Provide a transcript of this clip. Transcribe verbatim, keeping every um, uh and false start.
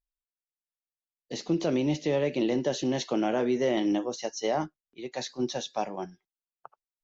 Hezkuntza Ministerioarekin lehentasunezko norabideen negoziatzea, irakaskuntza esparruan.